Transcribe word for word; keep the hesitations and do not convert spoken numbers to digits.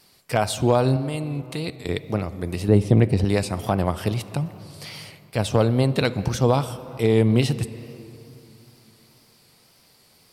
Casualmente, eh, bueno, veintisiete de diciembre, que es el día de San Juan Evangelista, casualmente la compuso Bach en mil setecientos